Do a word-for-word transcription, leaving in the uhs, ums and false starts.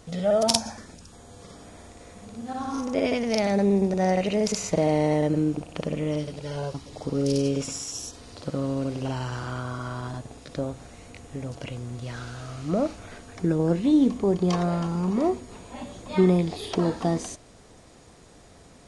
deve andare sempre da questo lato. Lo prendiamo, lo riponiamo nel suo castello.